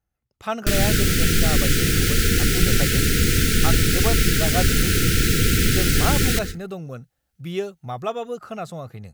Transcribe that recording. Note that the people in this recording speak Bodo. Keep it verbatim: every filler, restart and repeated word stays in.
फानग्राया जोंजों जा बायदि रोखोमै आखु देखायदों, आं जोबोद रागा जोंदों। जों मा बुंगासिनो दंमोन बियो माब्लाबाबो खोनासङाखैनो!